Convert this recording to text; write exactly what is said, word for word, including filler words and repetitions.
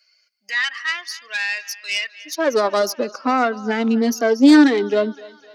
در هر صورت باید پیش از آغاز به کار زمینه‌سازی آن انجام شود.